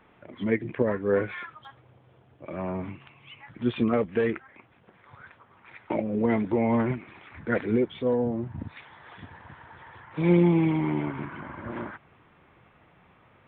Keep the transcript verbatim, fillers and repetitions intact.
making progress. Um, just an update on where I'm going. Got the lips on.